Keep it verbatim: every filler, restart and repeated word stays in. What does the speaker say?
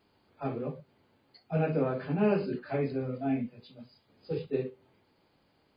パブロ、あなたは必ずカイザルの前に立ちます。そして